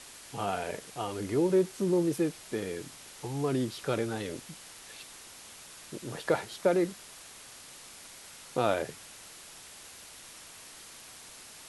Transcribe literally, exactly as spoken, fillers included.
はい。あの、行列の店ってあんまり惹かれない。まあ、惹か、惹かれ、はい。